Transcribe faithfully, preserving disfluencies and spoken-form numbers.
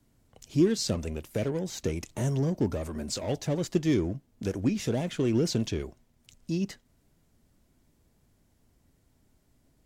Here's something that federal, state, and local governments all tell us to do that we should actually listen to. Eat